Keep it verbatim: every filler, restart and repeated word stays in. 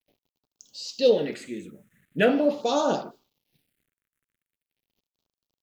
Still inexcusable. Number five.